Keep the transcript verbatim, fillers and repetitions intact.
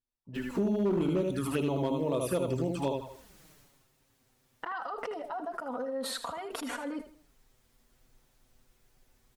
Du coup, le mec devrait normalement la faire devant toi. Ah, ok, ah d'accord, euh, je croyais qu'il fallait...